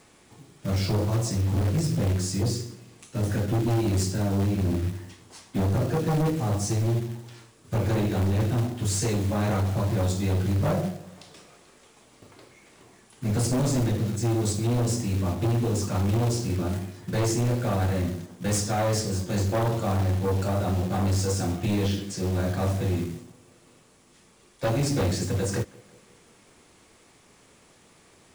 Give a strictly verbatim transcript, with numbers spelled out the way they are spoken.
ar šo acīm izbeigsies, tad, kad tu ieies Tēva līmenī. Jo tad, kad tev ir acīm par garīgām lietām, tu sevi vairāk pakļaus Dieva gribai. Un tas nozīmē, ka tu dzīvos mīlestībā, bībeliskā mīlestībā, bez iekārēm, bez kaisles, bez balkāniem, ko kādā no kā mēs esam bieži cilvēku atkarīgi. Tad izbeigsies, tāpēc, ka